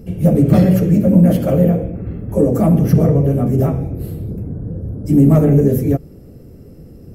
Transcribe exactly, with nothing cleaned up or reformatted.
Y a mi padre subido en una escalera, colocando su árbol de Navidad. Y mi madre le decía: